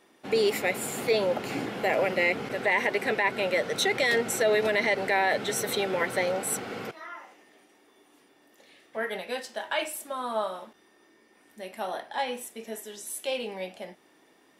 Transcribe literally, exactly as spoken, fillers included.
beef, I think, that one day. The vet had to come back and get the chicken, so we went ahead and got just a few more things. We're gonna go to the ice mall. They call it ice because there's a skating rink, and